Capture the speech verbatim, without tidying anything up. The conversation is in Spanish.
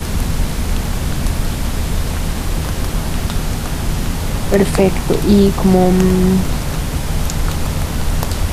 Perfecto. Y como